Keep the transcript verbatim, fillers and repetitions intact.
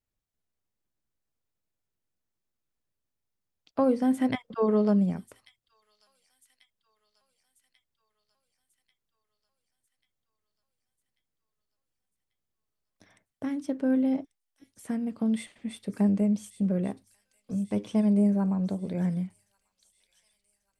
O yüzden sen en doğru olanı yap. Bence böyle senle konuşmuştuk. Hani demiştin böyle beklemediğin zaman da oluyor hani.